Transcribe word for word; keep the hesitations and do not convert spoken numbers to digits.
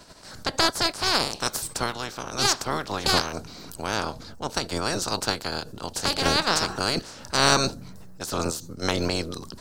But that's okay. That's totally fine. That's yeah. totally yeah. fine. Wow. Well, thank you, Liz. I'll take a. I'll take, take a. Take nine. Um, this one's made me